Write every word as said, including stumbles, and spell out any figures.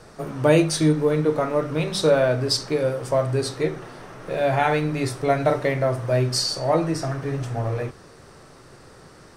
bikes you going to convert means uh, this uh, for this kit uh, having the Splendor kind of bikes, all the seventeen inch model like